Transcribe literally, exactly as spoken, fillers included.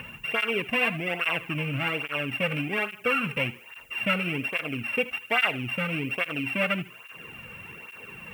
Sunny at Padmore, afternoon highs around seventy-one. Thursday, sunny and seventy-six. Friday, sunny and seventy-seven.